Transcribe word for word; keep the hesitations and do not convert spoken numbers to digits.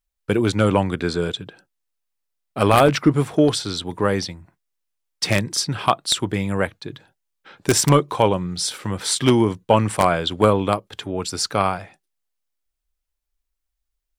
but it was no longer deserted. A large group of horses were grazing. Tents and huts were being erected. The smoke columns from a slew of bonfires welled up towards the sky.